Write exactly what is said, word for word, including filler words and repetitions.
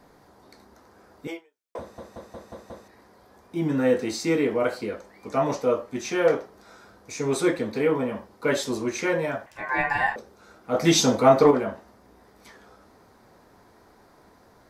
И именно этой серии Warhead, потому что отвечают очень высоким требованиям качества звучания, отличным контролем